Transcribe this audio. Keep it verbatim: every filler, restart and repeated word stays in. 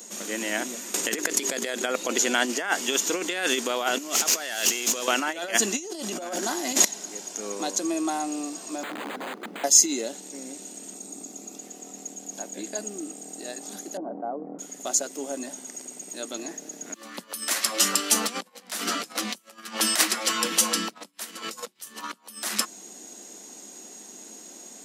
Begini ya. Jadi ketika dia dalam kondisi nanjak, justru dia dibawa apa ya? Dibawa naik jalan ya. Sendiri dibawa naik. Gitu. Macam memang memang kasih ya. Hmm. Tapi kan ya itu kita nggak tahu kuasa Tuhan ya. Ya Bang ya.